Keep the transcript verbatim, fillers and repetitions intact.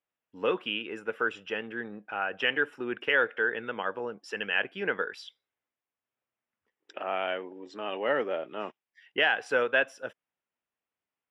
Loki is the first gender uh, gender fluid character in the Marvel Cinematic Universe. I was not aware of that. No. Yeah, so that's a